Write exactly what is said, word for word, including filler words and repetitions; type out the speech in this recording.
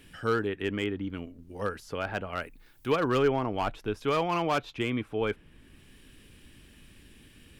heard it, it made it even worse. So I had to, all right, do I really want to watch this? Do I want to watch Jamie Foy